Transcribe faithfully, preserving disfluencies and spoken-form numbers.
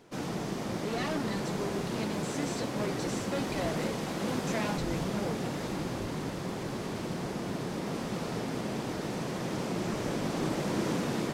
The elements will begin insistently to speak of it, and you try to ignore it.